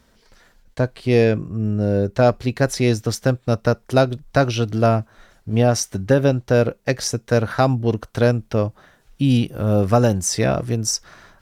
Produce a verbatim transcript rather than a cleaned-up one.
Takie, ta aplikacja jest dostępna ta, dla, także dla miast Deventer, Exeter, Hamburg, Trento i Walencja, więc